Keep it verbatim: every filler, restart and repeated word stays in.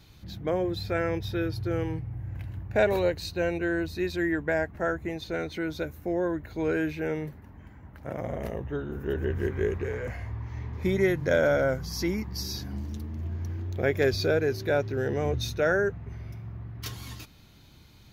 Bose sound system, pedal extenders. These are your back parking sensors, that forward collision, uh, heated uh, seats. Like I said, it's got the remote start.